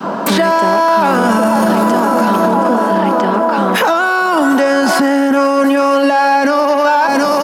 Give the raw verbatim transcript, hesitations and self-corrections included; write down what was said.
I'm dancing on your line, oh I know.